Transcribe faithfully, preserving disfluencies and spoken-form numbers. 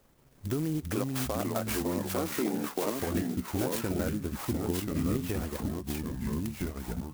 Dominique Glorfa a joué vingt et une fois pour l'équipe nationale de football du Nigeria.